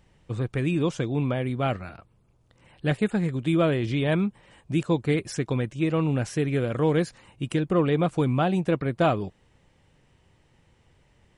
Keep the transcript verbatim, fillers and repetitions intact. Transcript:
los despedidos, según Mary Barra. La jefa ejecutiva de G M dijo que se cometieron una serie de errores y que el problema fue mal interpretado.